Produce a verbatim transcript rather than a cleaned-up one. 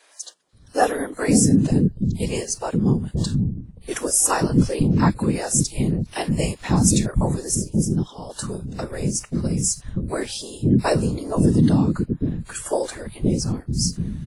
Let her embrace it then. It is but a moment. It was silently acquiesced in, and they passed her over the seats in the hall to a raised place, where he, by leaning over the dog, could fold her in his arms.